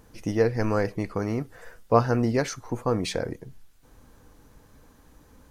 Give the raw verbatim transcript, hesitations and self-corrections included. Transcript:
یکدیگر حمایت میکنیم با همدیگر شکوفا میشویم.